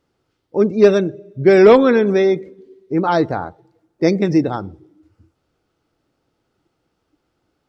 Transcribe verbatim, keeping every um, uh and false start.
und Ihren gelungenen Weg im Alltag. Denken Sie dran.